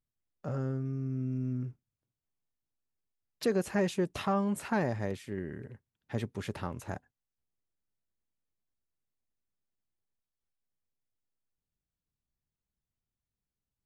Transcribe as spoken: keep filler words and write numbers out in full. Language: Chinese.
嗯，这个菜是汤菜还是还是不是汤菜？